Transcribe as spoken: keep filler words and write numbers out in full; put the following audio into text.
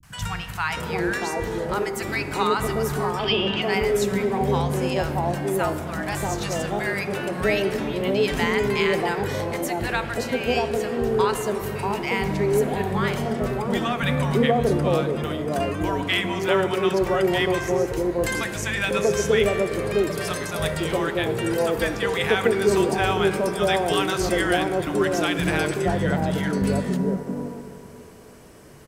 twenty-five years. Um, it's a great cause. It was formerly United Cerebral Palsy of South Florida. It's just a very great community event, and um, it's a good opportunity, some awesome food, and drink some good wine. We love it in Coral Gables. Uh, you know, you, Coral Gables, everyone knows Coral Gables. It's like the city that doesn't sleep. So some extent like New York, and it's the fifth year we have it in this hotel, and you know, they want us here, and you know, we're excited to have it here year after year.